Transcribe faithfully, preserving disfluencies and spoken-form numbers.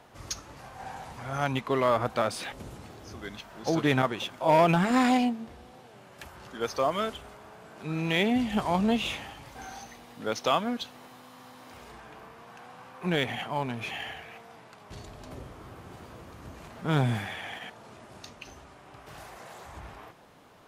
Ah, Nikola hat das. Zu wenig Booster. Oh, den habe ich. Oh nein! Wie wär's damit? Nee, auch nicht. Wie wär's damit? Nee, auch nicht. Äh.